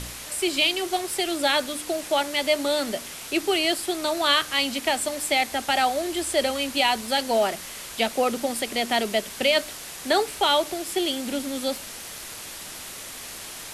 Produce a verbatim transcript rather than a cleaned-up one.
Oxigênio vão ser usados conforme a demanda e por isso não há a indicação certa para onde serão enviados agora. De acordo com o secretário Beto Preto, não faltam cilindros nos hospitais.